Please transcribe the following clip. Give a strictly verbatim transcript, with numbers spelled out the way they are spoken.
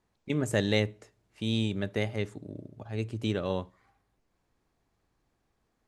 في مسلات، في متاحف وحاجات كتيرة اه.